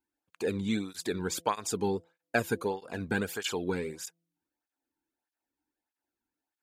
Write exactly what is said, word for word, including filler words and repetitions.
and used in responsible, ethical, and beneficial ways.